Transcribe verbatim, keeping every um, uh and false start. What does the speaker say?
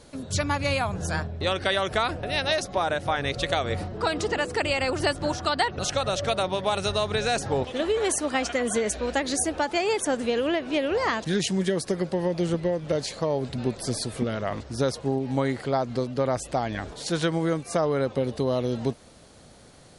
Przemawiająca. Jolka, Jolka? Nie, no jest parę fajnych, ciekawych. Kończy teraz karierę już zespół Szkoda? No szkoda, szkoda, bo bardzo dobry zespół. Lubimy słuchać ten zespół, także sympatia jest od wielu, wielu lat. Wzięliśmy udział z tego powodu, żeby oddać hołd Budce Suflera. Zespół moich lat do, dorastania. Szczerze mówiąc, cały repertuar Budki